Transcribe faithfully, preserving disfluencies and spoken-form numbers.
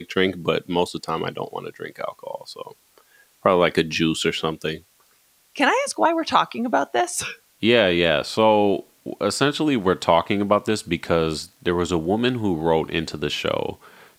drink, but most of the time I don't want to drink alcohol. So probably like a juice or something. Can I ask why we're talking about this? Yeah, yeah. So essentially we're talking about this because there was a woman who wrote into the show